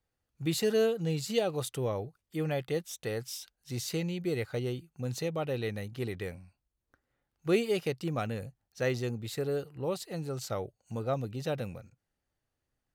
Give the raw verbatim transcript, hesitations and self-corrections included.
बिसोरो नैजि आगस्तआव United states जिसे नि बेरेखायै मोनसे बादायलायनाय गेलेदों, बै एखे टीमानो जायजों बिसोरो ल'स एन्जिल्सआव मोगा-मोगि जादोंमोन।